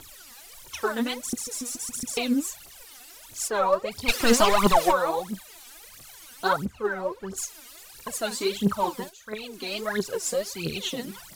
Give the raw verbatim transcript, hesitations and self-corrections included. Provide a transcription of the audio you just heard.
tournaments, games. So they take place all over the world um, through this association called the Train Gamers Association.